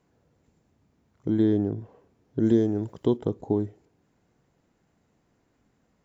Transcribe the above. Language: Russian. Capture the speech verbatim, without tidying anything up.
ленин ленин кто такой